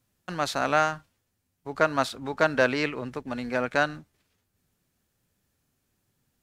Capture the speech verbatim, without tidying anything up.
masalah, bukan mas, bukan dalil untuk meninggalkan